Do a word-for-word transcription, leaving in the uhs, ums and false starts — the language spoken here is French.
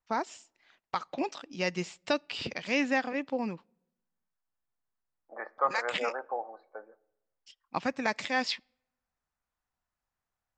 face. Par contre, il y a des stocks réservés pour nous. Des stocks La cré... réservés pour vous, c'est-à-dire? En fait, la création.